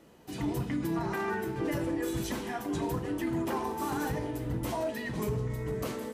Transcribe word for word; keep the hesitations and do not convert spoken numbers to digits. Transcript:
Told you I never ever should have told you all my only words.